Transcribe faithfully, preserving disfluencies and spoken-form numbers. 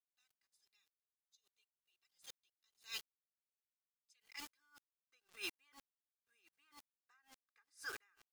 Trần Anh Thư, tỉnh ủy viên, ủy viên Ban Cán sự Đảng,